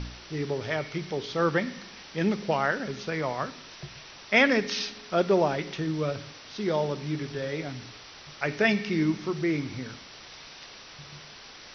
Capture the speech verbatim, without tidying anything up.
be able to have people serving in the choir as they are. And it's a delight to uh, see all of you today, and I thank you for being here.